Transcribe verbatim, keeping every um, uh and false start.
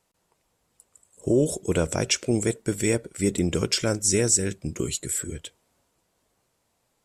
Hoch- oder Weitsprung-Wettbewerb wird in Deutschland sehr selten durchgeführt.